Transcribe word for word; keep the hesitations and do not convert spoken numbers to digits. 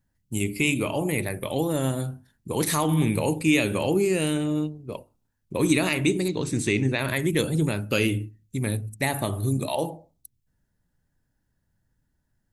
Nhiều khi gỗ này là gỗ ờ, gỗ thông, gỗ kia là gỗ với, ờ, gỗ gỗ gì đó ai biết, mấy cái gỗ xịn xịn thì sao ai biết được, nói chung là tùy, nhưng mà đa phần hương gỗ.